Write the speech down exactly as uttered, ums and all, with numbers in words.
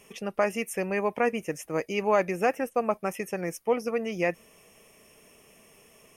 позиции моего правительства и его обязательствам относительно использования ядерной энергии.